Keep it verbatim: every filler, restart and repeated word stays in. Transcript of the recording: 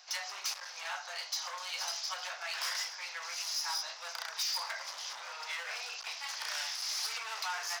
definitely turned me up, but it totally uh, plugged up my ears and created a reading habit. It wasn't there before. Great. We can move on.